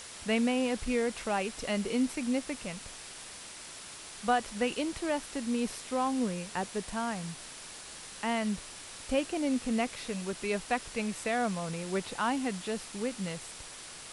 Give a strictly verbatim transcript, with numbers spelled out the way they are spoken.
They may appear trite and insignificant, but they interested me strongly at the time, and, taken in connection with the affecting ceremony which I had just witnessed,